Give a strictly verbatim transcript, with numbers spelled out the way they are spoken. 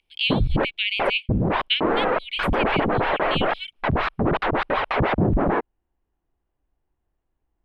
এও হতে পারে যে আপনার পরিস্থিতির উপর নির্ভর